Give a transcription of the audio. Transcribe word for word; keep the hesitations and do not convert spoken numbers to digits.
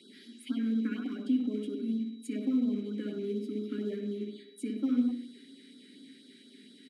才能打倒帝国主义，解放我们的民族和人民，解放